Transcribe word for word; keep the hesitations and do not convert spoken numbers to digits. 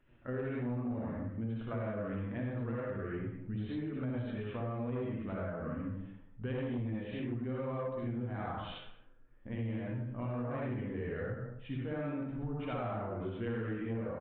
Early one morning, Miss Clavering and the rectory received a message from Lady Clavering begging that she would go up to the house, and on arriving there, she found that the poor child was very ill.